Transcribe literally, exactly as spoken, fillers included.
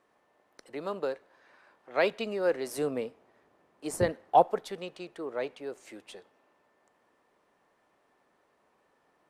Remember, writing your resume is an opportunity to write your future.